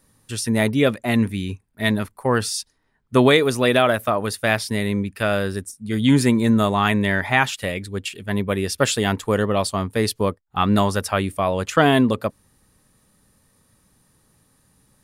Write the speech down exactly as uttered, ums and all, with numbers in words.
Interesting. The idea of envy. And of course, the way it was laid out, I thought was fascinating because it's you're using in the line there hashtags, which if anybody, especially on Twitter, but also on Facebook, um, knows that's how you follow a trend. Look up